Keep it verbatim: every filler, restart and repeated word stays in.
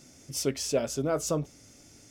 success, and that's something